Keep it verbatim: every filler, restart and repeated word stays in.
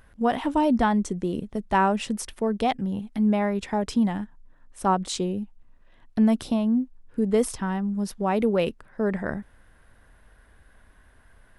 "What have I done to thee that thou shouldst forget me and marry Troutina?" sobbed she. And the king, who this time was wide awake, heard her.